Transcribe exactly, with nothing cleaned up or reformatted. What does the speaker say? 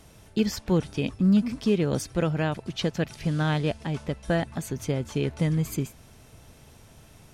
І в спорті Нік Кіріос програв у четвертьфіналі ей ті пі Асоціації тенісистів.